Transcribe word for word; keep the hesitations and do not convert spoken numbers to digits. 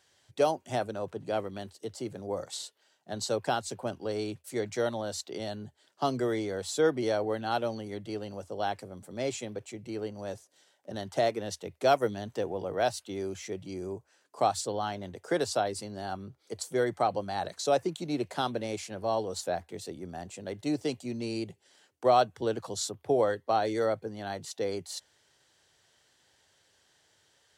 don't have an open government, it's even worse. And so consequently, if you're a journalist in Hungary or Serbia, where not only you're dealing with a lack of information, but you're dealing with an antagonistic government that will arrest you should you cross the line into criticizing them, it's very problematic. So I think you need a combination of all those factors that you mentioned. I do think you need broad political support by Europe and the United States.